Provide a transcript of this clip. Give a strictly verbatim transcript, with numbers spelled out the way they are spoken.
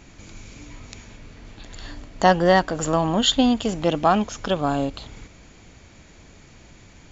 тогда как злоумышленники сбербанк скрывают